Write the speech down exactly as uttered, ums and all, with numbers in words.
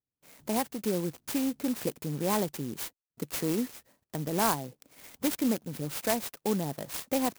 They have to deal with two conflicting realities, the truth and the lie. This can make them feel stressed or nervous. They have